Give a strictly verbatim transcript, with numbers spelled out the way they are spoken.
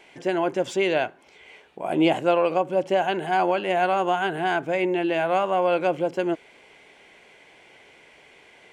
وتفصيلا، وأن يحذروا الغفلة عنها والإعراض عنها، فإن الإعراض والغفلة من